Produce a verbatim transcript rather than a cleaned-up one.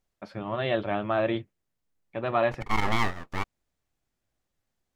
Barcelona y el Real Madrid. ¿Qué te parece?